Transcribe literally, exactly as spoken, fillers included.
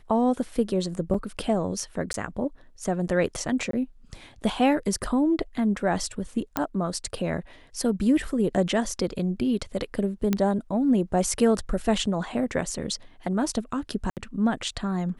all the figures of the Book of Kells, for example, seventh or eighth century, the hair is combed and dressed with the utmost care, so beautifully adjusted indeed that it could have been done only by skilled professional hairdressers, and must have occupied much time.